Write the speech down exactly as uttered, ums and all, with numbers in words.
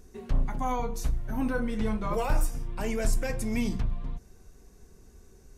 About a hundred million dollars. What? And you expect me